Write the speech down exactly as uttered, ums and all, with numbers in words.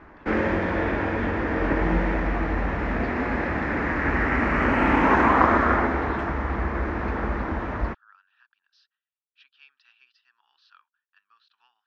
Her unhappiness. She came to hate him also, and most of all,